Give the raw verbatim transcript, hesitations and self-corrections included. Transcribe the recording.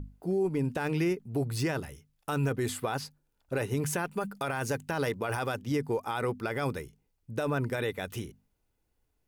कुओमिन्ताङले वुक्जियालाई अन्धविश्वास र हिंसात्मक अराजकतालाई बढावा दिएको आरोप लगाउँदै दमन गरेका थिए।